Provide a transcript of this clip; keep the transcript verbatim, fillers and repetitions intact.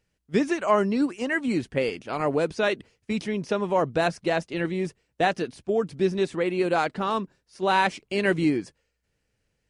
Visit our new interviews page on our website featuring some of our best guest interviews. That's at sportsbusinessradio.com slash interviews.